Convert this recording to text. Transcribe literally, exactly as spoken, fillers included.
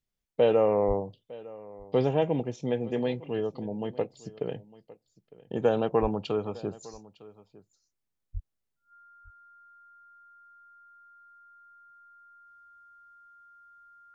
Pero, pues ajá, como que sí me sentí muy incluido, como muy partícipe de. Y también me acuerdo mucho de esas fiestas.